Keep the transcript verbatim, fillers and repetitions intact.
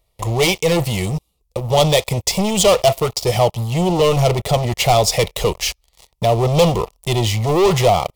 great interview, one that continues our efforts to help you learn how to become your child's head coach. Now remember, it is your job